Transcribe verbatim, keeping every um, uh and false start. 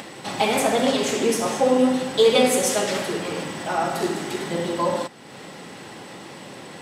And then suddenly introduce a whole new alien system into, uh, to, to the people.